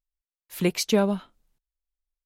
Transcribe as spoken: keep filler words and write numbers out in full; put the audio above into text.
Fleksjobber